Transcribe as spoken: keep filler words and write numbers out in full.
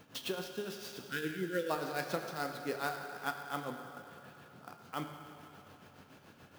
justice. I do realize I sometimes get, I, I, I'm a, I'm